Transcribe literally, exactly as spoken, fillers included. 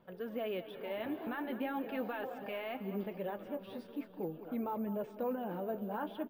Z jajeczkiem. Mamy białą kiełbaskę. Integracja wszystkich kół. I mamy na stole nawet nasze